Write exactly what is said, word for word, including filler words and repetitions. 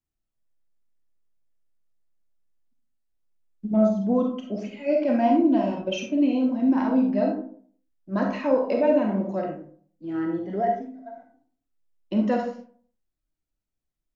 مظبوط. وفي حاجة كمان آه، بشوف ان هي مهمة قوي بجد، مدح وابعد عن المقارنة. يعني دلوقتي انت في